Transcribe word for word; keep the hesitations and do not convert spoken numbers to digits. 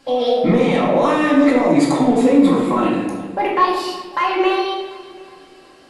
Man alive, look at all these cool things we're finding. What about Spider-Man?